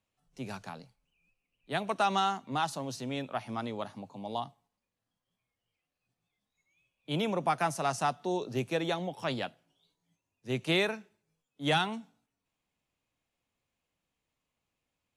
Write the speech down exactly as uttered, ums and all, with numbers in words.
tiga kali. Yang pertama, ma'asyiral muslimin rahimani wa rahmakumullah. Ini merupakan salah satu zikir yang muqayyad. Zikir yang